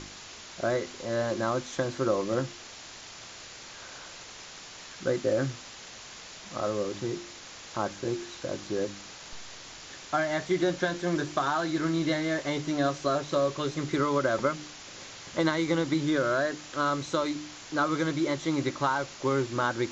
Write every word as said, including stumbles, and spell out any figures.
Alright, uh, now it's transferred over. Right there. Auto rotate. Hotfix. That's good. Alright, after you're done transferring the file, you don't need any anything else left, so close the computer or whatever. And now you're gonna be here, alright? Um, so now we're gonna be entering the cloud where's mod